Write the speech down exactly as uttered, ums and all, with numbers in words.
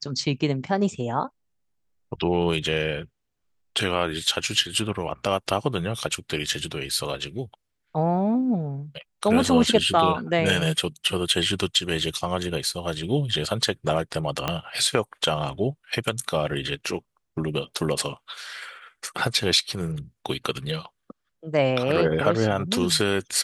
좀 즐기는 편이세요? 저도 이제 제가 이제 자주 제주도를 왔다 갔다 하거든요. 가족들이 제주도에 있어가지고. 어, 너무 그래서 제주도, 좋으시겠다. 네네, 네. 저, 저도 제주도 집에 이제 강아지가 있어가지고, 이제 산책 나갈 때마다 해수욕장하고 해변가를 이제 쭉 둘러, 둘러서 산책을 시키는 거 있거든요. 네, 하루에, 하루에 한 그러시구나. 두세